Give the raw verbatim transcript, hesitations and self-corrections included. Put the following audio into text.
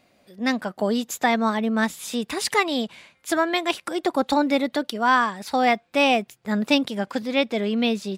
なんかこう言い伝えもありますし、確かにツバメが低いとこ飛んでるときはそうやってあの天気が崩れてるイメージ